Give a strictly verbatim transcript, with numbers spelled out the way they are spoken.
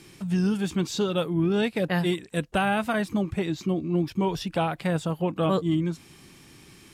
vide, hvis man sidder derude, ikke? At, ja. at der er faktisk nogle, pæs, nogle, nogle små cigarkasser rundt om Rød. i ene.